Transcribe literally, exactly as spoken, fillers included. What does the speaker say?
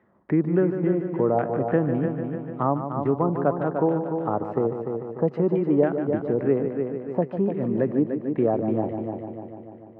ᱛᱤᱨᱞᱟᱹ ᱥᱮ ᱠᱚᱲᱟ ᱮᱴᱟᱨᱱᱤ ᱟᱢ ᱡᱚᱵᱟᱱ ᱠᱟᱛᱷᱟ ᱠᱚ ᱟᱨ ᱥᱮ ᱠᱟᱪᱷᱟᱨᱤ ᱨᱮᱭᱟᱜ ᱵᱤᱪᱟᱹᱨ ᱨᱮ ᱥᱟᱹᱠᱷᱤ ᱮᱢ ᱞᱟᱹᱜᱤᱫ ᱛᱮᱭᱟᱨ ᱢᱮᱭᱟᱭ।